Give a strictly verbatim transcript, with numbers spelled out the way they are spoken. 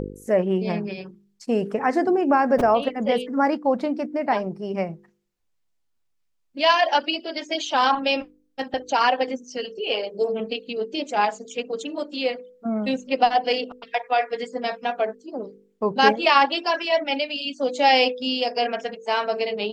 सही है। हम्म हम्म। ठीक है, अच्छा तुम एक बात बताओ फिर, नहीं अब जैसे सही। तुम्हारी कोचिंग कितने टाइम की है? यार अभी तो जैसे शाम में मतलब चार बजे से चलती है, दो घंटे की होती है, चार से छह कोचिंग होती है। फिर हम्म। उसके बाद वही आठ आठ बजे से मैं अपना पढ़ती हूँ। ओके। बाकी आगे का भी यार मैंने भी यही सोचा है कि अगर मतलब एग्जाम वगैरह नहीं